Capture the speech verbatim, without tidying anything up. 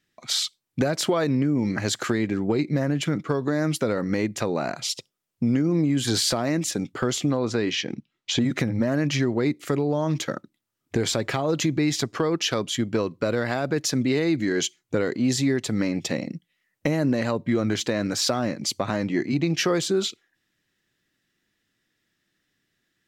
That's why Noom has created weight management programs that are made to last. Noom uses science and personalization so you can manage your weight for the long term. Their psychology-based approach helps you build better habits and behaviors that are easier to maintain. And they help you understand the science behind your eating choices